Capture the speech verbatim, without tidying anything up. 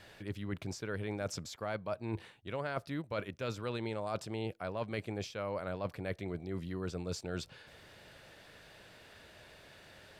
If you would consider hitting that subscribe button, you don't have to, but it does really mean a lot to me. I love making this show and I love connecting with new viewers and listeners.